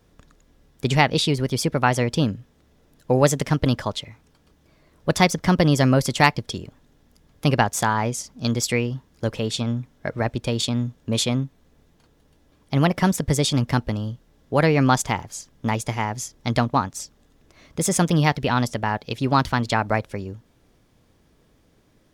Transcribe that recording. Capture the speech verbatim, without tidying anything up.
Did you have issues with your supervisor or team? Or was it the company culture? What types of companies are most attractive to you? Think about size, industry, location, reputation, mission. And when it comes to position and company, what are your must-haves, nice-to-haves, and don't-wants? This is something you have to be honest about if you want to find a job right for you.